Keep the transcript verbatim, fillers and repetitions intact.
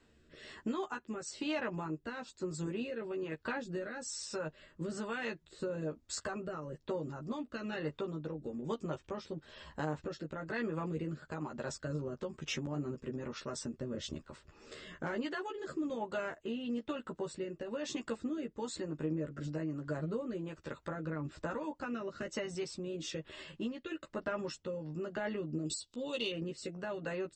Но атмосфера, монтаж, цензурирование каждый раз вызывают скандалы. То на одном канале, то на другом. Вот на, в, прошлом, в прошлой программе вам Ирина Хакамада рассказывала о том, почему она, например, ушла с эн тэ вэ-шников. Недовольных много. И не только после эн тэ вэ-шников, но и после, например, «Гражданина Гордона» и некоторых программ второго канала, хотя здесь меньше. И не только потому, что в многолюдном споре не всегда удается